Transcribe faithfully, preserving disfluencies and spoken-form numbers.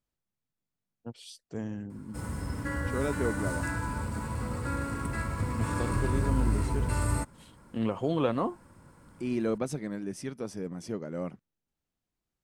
Este, Chocolate o clava. Estar perdido en el desierto. En la jungla, ¿no? Y lo que pasa es que en el desierto hace demasiado calor.